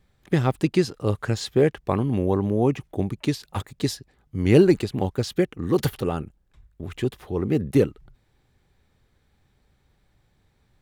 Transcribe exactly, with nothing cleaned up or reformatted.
مےٚ ہفتہٕ کس ٲخرس پیٹھ پنن مول موج كُمبہٕ كِس اكھ أکس میلنہٕ کس موقعس پیٹھ لطف تُلان وُچھِتھ پھوٚل مےٚ دل۔